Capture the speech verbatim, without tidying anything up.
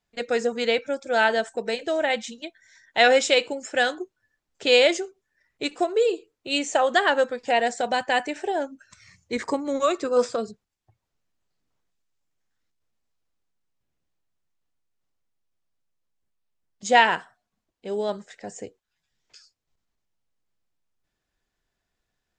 Depois eu virei pro outro lado, ela ficou bem douradinha. Aí eu recheei com frango, queijo e comi. E saudável, porque era só batata e frango. E ficou muito gostoso. Já, eu amo fricassê.